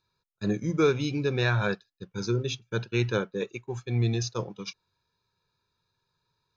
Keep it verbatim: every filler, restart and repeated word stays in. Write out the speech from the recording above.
Eine überwiegende Mehrheit der persönlichen Vertreter der Ecofin-Minister unterstützten dies.